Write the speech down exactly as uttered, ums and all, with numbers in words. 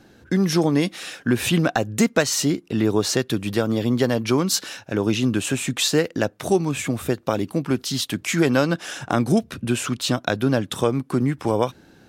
Une journée, le film a dépassé les recettes du dernier Indiana Jones. À l'origine de ce succès, la promotion faite par les complotistes QAnon, un groupe de soutien à Donald Trump connu pour avoir